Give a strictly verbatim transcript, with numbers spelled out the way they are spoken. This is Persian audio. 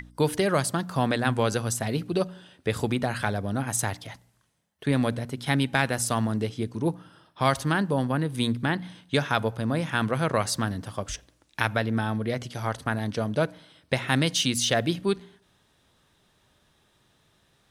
گفته راسمن کاملا واضح و صریح بود و به خوبی در خلبانا اثر کرد. توی مدت کمی بعد از ساماندهی گروه، هارتمن به عنوان وینگمن یا هواپیمای همراه راسمن انتخاب شد. اولین مأموریتی که هارتمن انجام داد به همه چیز شبیه بود